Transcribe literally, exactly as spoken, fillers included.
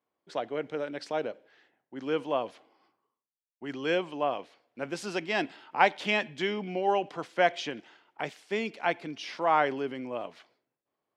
like. Go ahead and put that next slide up. We live love. We live love. Now this is, again, I can't do moral perfection. I think I can try living love.